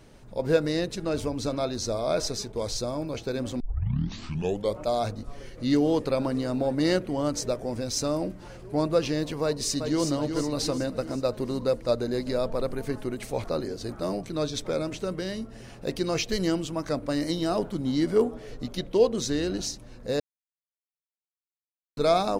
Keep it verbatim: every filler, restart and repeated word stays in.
Obviamente, nós vamos analisar essa situação, nós teremos um final da tarde e outra amanhã, momento antes da convenção, quando a gente vai decidir ou não pelo lançamento da candidatura do deputado Eli Aguiar para a Prefeitura de Fortaleza. Então, o que nós esperamos também é que nós tenhamos uma campanha em alto nível e que todos eles é,